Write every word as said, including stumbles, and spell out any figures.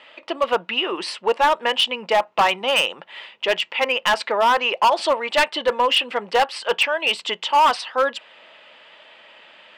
victim of abuse without mentioning Depp by name. Judge Penny Ascarati also rejected a motion from Depp's attorneys to toss Heard's